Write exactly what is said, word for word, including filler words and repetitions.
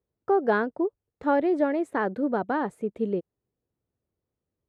ଗାଁକୁ ଥରେ ଜଣେ ସାଧୁ ବାବା ଆସିଥିଲେ।